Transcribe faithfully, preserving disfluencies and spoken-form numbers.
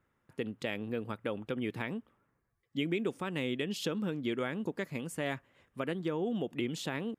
tình trạng ngừng hoạt động trong nhiều tháng. Diễn biến đột phá này đến sớm hơn dự đoán của các hãng xe và đánh dấu một điểm sáng